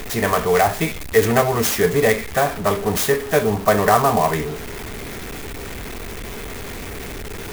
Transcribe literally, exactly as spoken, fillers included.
cinematogràfic és una evolució directa del concepte d'un panorama mòbil.